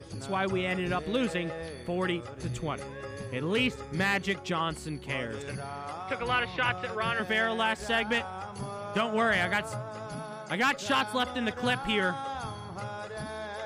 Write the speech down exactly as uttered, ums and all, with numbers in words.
That's why we ended up losing forty to twenty. At least Magic Johnson cares. Took a lot of shots at Ron Rivera last segment. Don't worry, I got I got shots left in the clip here.